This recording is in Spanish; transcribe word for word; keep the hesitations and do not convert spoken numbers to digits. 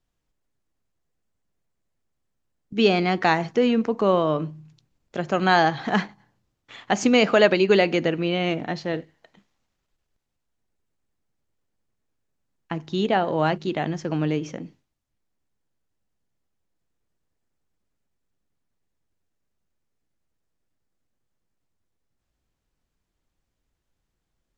Bien, acá estoy un poco trastornada. Así me dejó la película que terminé ayer. Akira o Akira, no sé cómo le dicen.